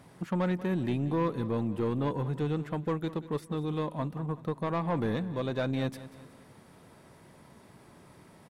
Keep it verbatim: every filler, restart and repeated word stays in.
শুমারিতে লিঙ্গ এবং যৌন অভিযোজন সম্পর্কিত প্রশ্নগুলো অন্তর্ভুক্ত করা হবে বলে জানিয়েছে।